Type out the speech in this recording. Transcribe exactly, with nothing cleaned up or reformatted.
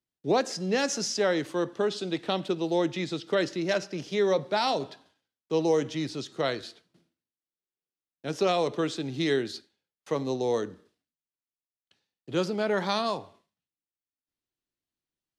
What's necessary for a person to come to the Lord Jesus Christ? He has to hear about the Lord Jesus Christ. That's how a person hears from the Lord. It doesn't matter how.